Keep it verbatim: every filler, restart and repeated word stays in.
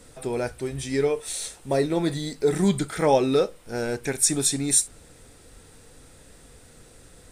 ho letto in giro, ma il nome di Ruud Krol, eh, terzino sinistro